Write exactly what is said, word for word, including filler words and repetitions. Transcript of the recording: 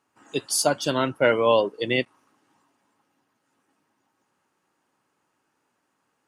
It's such an unfair world, innit?